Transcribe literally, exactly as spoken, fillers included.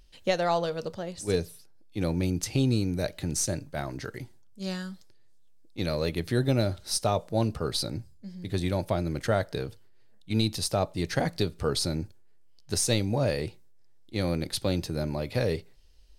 Yeah, they're all over the place. With, you know, maintaining that consent boundary. Yeah. You know, like if you're going to stop one person mm-hmm. because you don't find them attractive, you need to stop the attractive person the same way, you know, and explain to them like, hey,